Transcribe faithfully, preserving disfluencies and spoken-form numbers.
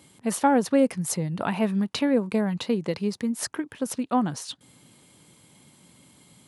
As far as we're concerned, I have a material guarantee that he has been scrupulously honest.